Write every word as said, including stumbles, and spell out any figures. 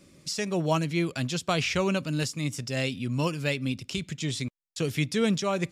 single one of you, and just by showing up and listening today, you motivate me to keep producing. So if you do enjoy the